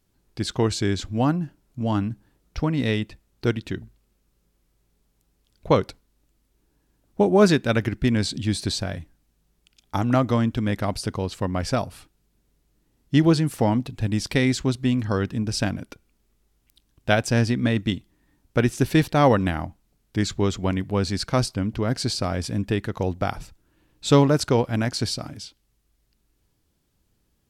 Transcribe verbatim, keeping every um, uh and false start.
This course is one one twenty-eight thirty-two. Quote, "What was it that Agrippinus used to say? I'm not going to make obstacles for myself. He was informed that his case was being heard in the Senate. That's as it may be, but it's the fifth hour now. This was when it was his custom to exercise and take a cold bath. So let's go and exercise."